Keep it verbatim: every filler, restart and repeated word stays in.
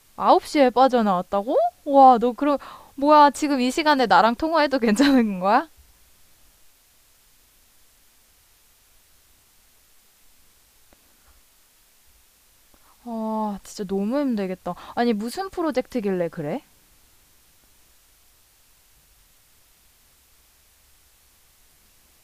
아홉 시에 빠져나왔다고? 와, 너 그럼, 뭐야, 지금 이 시간에 나랑 통화해도 괜찮은 거야? 아, 진짜 너무 힘들겠다. 아니, 무슨 프로젝트길래 그래?